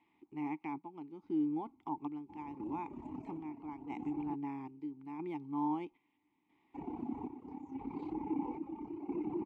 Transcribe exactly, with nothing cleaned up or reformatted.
นะคะการป้องกันก็คืองดออกกำลังกายหรือว่าทำงานกลางแดดเป็นเวลานานดื่มน้ำอย่างน้อย